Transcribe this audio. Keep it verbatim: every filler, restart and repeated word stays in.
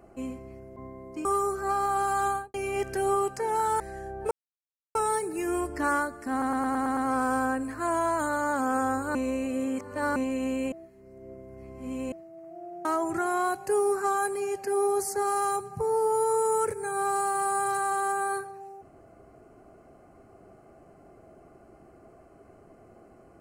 Tuhan itu tak menyukakan kita. Taurat Tuhan itu sempurna.